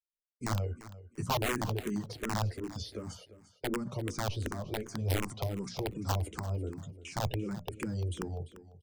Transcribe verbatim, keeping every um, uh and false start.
you know, if I really want to be experimental with this stuff, there weren't conversations about lengthening half time or shortening half time and shortening length of games or